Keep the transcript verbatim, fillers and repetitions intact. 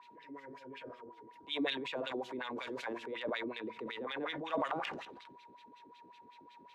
Email विशाल गोपी नाम का जो फैन पेज है भाई उन्होंने लिख के भेजा, मैंने भी पूरा पढ़ा।